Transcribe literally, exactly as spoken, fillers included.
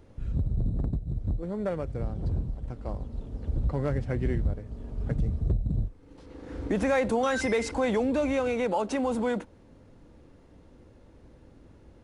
또 형 닮았더라. 안타까워. 건강하게 잘 기르길 바래. 파이팅. 위트가이 동환씨 멕시코의 용덕이 형에게 멋진 모습을